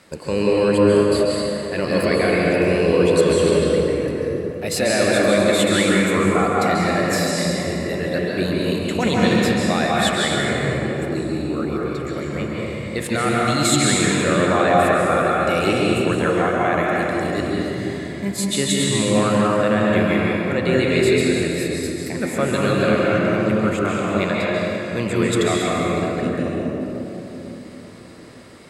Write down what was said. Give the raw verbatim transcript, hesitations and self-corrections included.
The Clone Wars, I don't know if I got into the Clone Wars as much as I did. I said I was going to stream for about ten minutes, and it ended up being a twenty minutes live stream. Hopefully you were able to join me. If not, these streams are live for about a day before they're automatically deleted. It's just more that I'm doing on a daily basis because it's kind of fun to know that I'm not the only person on the planet who enjoys talking to other people.